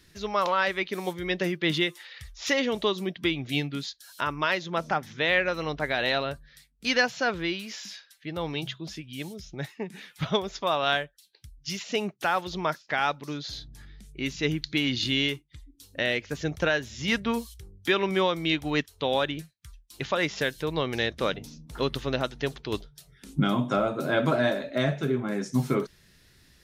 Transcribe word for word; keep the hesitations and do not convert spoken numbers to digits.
Uma live aqui no Movimento R P G. Sejam todos muito bem-vindos a mais uma Taverna da Não Tagarela. E dessa vez, finalmente conseguimos, né? Vamos falar de Centavos Macabros, esse R P G é, que está sendo trazido pelo meu amigo Ettore. Eu falei certo teu nome, né, Ettore? Ou eu tô falando errado o tempo todo? Não, tá. É, é Ettore, mas não foi eu.